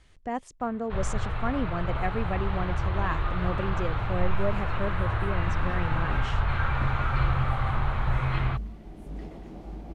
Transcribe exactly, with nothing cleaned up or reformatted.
Beth's bundle was such a funny one that everybody wanted to laugh, but nobody did, for it would have hurt her feelings very much.